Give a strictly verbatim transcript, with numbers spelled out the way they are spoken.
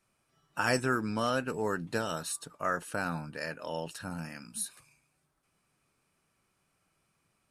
Either mud or dust are found at all times.